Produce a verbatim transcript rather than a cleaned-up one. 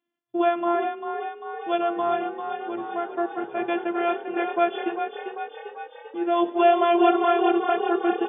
Who am I? What am I? What is my purpose? I guess ever asking that question. You know, who am I? What am I? What is my purpose?